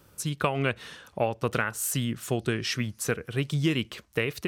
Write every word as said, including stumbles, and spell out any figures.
eingegangen an die Adresse der Schweizer Regierung. Die F D